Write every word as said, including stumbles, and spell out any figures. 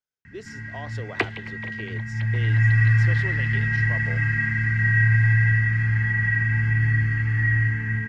This is also what happens with kids, is especially when they get in trouble.